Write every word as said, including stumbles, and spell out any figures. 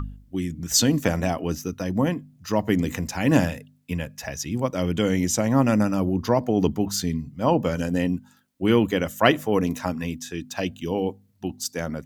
we soon found out was that they weren't dropping the container in at Tassie. What they were doing is saying, oh, no, no, no, we'll drop all the books in Melbourne and then we'll get a freight forwarding company to take your books down to